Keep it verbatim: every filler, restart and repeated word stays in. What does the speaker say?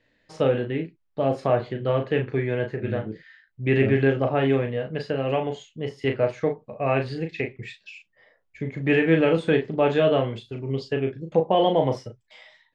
Asla öyle değil. Daha sakin, daha tempoyu yönetebilen, Evet. Evet. birebirleri daha iyi oynayan. Mesela Ramos Messi'ye karşı çok acizlik çekmiştir. Çünkü birebirlerde sürekli bacağı dalmıştır. Bunun sebebi de topu alamaması.